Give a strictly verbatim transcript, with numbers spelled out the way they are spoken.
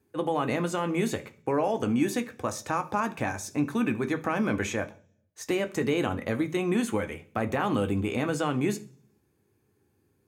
Available on Amazon Music for all the music plus top podcasts included with your Prime membership. Stay up to date on everything newsworthy by downloading the Amazon Music